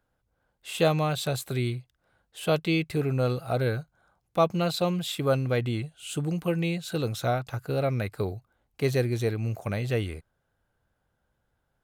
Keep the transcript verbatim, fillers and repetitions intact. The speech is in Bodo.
श्यामा शास्त्री, स्वाति थिरूनल आरो पापनासम सिवन बायदि सुबुंफोरनि सोलोंसा थाखो राननायखौ गेजेर गेजेर मुंख'नाय जायो।